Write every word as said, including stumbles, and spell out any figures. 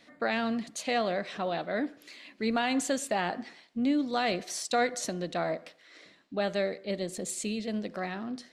Brown Taylor, however, reminds us that new life starts in the dark, whether it is a seed in the ground,